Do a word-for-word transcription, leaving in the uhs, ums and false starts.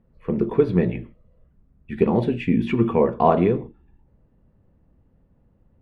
From the quiz menu, you can also choose to record audio,